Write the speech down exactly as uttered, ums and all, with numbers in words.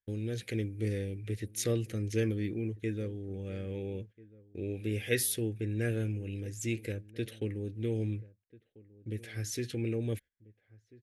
والناس كانت ب- بتتسلطن زي ما بيقولوا كده و... و... وبيحسوا بالنغم والمزيكا بتدخل ودنهم، بتحسسهم ان هم